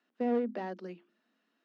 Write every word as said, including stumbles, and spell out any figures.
very badly.